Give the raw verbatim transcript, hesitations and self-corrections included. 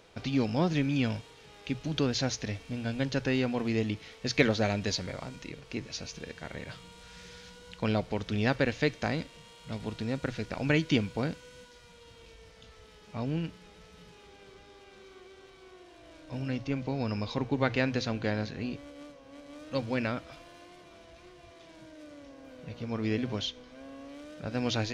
Tío, madre mía. Qué puto desastre. Venga, engánchate ahí a Morbidelli. Es que los de adelante se me van, tío. Qué desastre de carrera. Con la oportunidad perfecta, ¿eh? La oportunidad perfecta. Hombre, hay tiempo, ¿eh? Aún... Aún hay tiempo. Bueno, mejor curva que antes, aunque así... No, buena. Y aquí Morbidelli, pues... Lo hacemos así.